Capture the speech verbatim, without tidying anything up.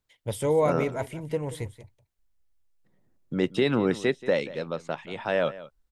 بس هو اه بيبقى فيه ميتين وستة. ميتين وستة إجابة صحيحة يا ولد.